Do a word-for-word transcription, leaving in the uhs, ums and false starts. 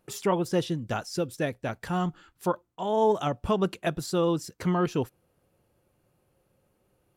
struggle session dot substack dot com for all our public episodes, commercial